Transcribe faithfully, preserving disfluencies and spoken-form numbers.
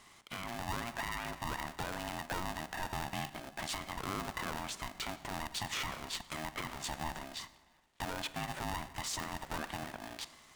Of shows and levels of levels. The most beautiful light the sound working ends.